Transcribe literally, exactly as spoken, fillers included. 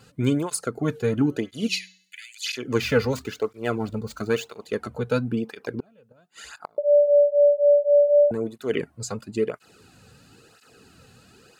не нес какой-то лютой дичь, вообще жесткий, чтобы меня можно было сказать, что вот я какой-то отбитый и так далее, да, на аудитории, на самом-то деле.